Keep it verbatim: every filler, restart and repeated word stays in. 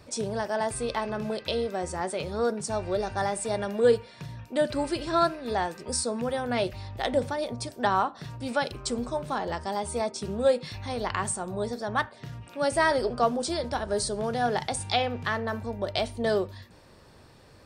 chính là Galaxy A năm mươi e và giá rẻ hơn so với là Galaxy A năm mươi. Điều thú vị hơn là những số model này đã được phát hiện trước đó, vì vậy chúng không phải là Galaxy A chín mươi hay là A sáu mươi sắp ra mắt. Ngoài ra thì cũng có một chiếc điện thoại với số model là S M A năm không bảy F N.